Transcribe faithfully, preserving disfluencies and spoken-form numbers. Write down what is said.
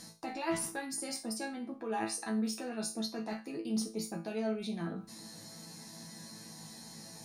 Teclats van ser especialment populars en vista la resposta tàctil insatisfactòria de l'original.